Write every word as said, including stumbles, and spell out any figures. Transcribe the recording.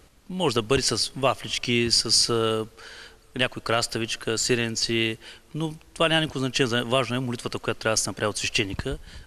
Може да бъде с вафлички, с а, някой краставичка, сиренци, но това няма никакво значение. Важно е молитвата, която трябва да се направи от свещеника,